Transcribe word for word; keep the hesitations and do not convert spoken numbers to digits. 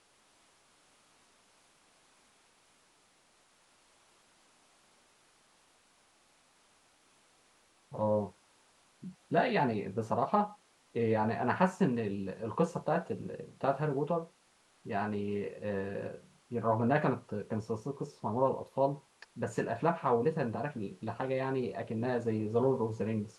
آه. لأ، يعني بصراحة آآ يعني أنا حاسس إن ال القصة بتاعة ال بتاعة هاري بوتر يعني آآ رغم إنها كانت كانت سلسلة قصص معمولة للأطفال، بس الأفلام حوّلتها أنت عارف ل لحاجة يعني أكنّها زي The Lord of the Rings.